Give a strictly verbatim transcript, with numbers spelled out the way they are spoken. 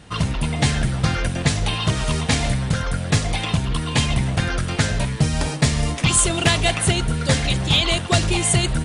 Sei un ragazzetto che tiene qualche insetto